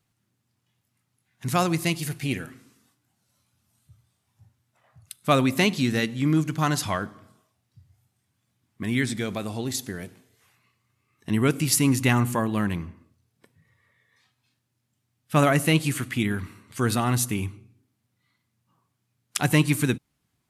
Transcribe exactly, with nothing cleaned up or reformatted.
And Father, we thank you for Peter. Father, we thank you that you moved upon his heart many years ago by the Holy Spirit, and he wrote these things down for our learning. Father, I thank you for Peter, for his honesty. I thank you for the